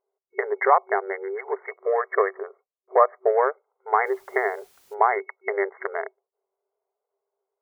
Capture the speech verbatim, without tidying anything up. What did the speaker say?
In the drop-down menu, you will see four choices: plus four, minus ten, mic, and instrument.